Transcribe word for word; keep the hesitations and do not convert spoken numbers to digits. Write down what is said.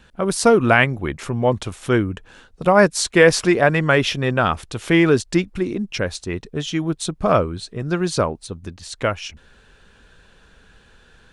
I was so languid from want of food that I had scarcely animation enough to feel as deeply interested as you would suppose in the results of the discussion.